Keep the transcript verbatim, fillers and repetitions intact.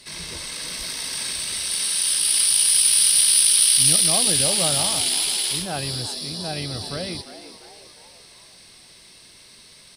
No, normally they'll run off. He's not even. He's not even afraid.